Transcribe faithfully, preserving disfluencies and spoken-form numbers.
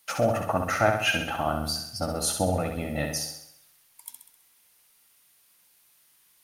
shorter contraction times than the smaller units.